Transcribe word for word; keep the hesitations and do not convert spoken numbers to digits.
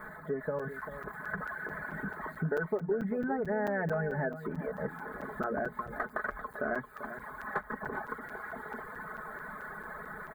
J-Code. Barefoot Blue Jean Night? Nah, I don't even have the C D in this. My bad. Sorry.